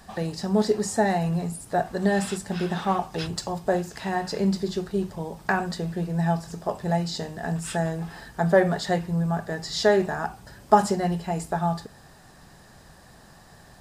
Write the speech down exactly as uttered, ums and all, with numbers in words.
And what it was saying is that the nurses can be the heartbeat of both care to individual people and to improving the health of the population, and so I'm very much hoping we might be able to show that, but in any case the heart